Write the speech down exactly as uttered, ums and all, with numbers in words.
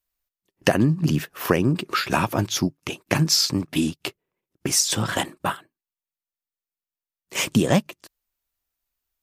Dann lief Frank im Schlafanzug den ganzen Weg bis zur Rennbahn. Direkt